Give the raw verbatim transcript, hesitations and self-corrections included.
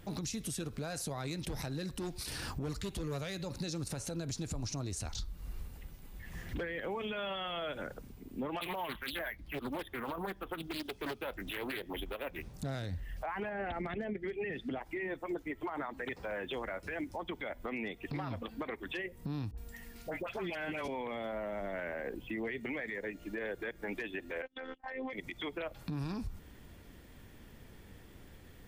دونك مشيتوا سير بلاس وعاينتوا وحللتوا ولقيتوا الوضعيه، دونك تنجم تفسرنا باش نفهموا شنو اللي صار. ولا نورمالمون الفلاح كثير المشكل نورمالمون يتصل بالسلطات الجهويه الموجوده غادي. اي احنا معناها ما قبلناش بالحكايه، فما اللي سمعنا عن طريق جوهر عسام اون توكا فهمني كي سمعنا بالخبر وكل شيء. دخلنا انا وسي وهيب المهري رئيس دائره الانتاج الحيواني في سوسه.